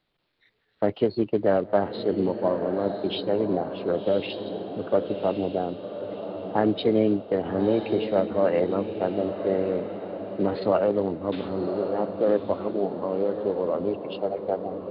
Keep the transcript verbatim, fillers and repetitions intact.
و کسی که در بحث مقاومت بیشتری نقش را داشت نکاتی فرمودند. همچنین به همه کشورها اعلام کردند که مسائل اونها به هم ربط داره، با همون آیات قرآنی اشاره کردند.